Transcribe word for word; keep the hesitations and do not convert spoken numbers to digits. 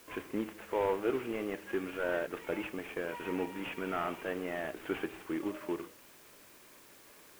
uczestnictwo, wyróżnienie w tym, że dostaliśmy się, że mogliśmy na antenie słyszeć swój utwór.